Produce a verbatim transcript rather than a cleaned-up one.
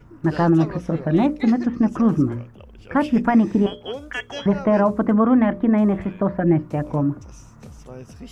να κάνουμε Χριστός Ανέστη με τους νεκρούς μας. Κάτι πάνε κυρία Δευτέρα, όποτε μπορούν, αρκεί να είναι Χριστός Ανέστη ακόμα.